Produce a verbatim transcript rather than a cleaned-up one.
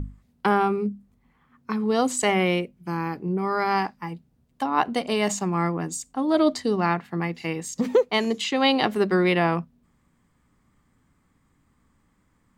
Um, I will say that, Nora, I thought the A S M R was a little too loud for my taste. And the chewing of the burrito